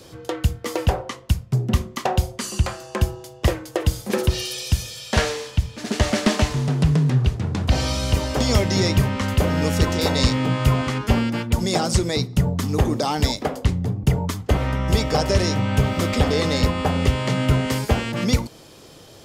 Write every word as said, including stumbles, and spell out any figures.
Nukudane, mi gadare, nukindene.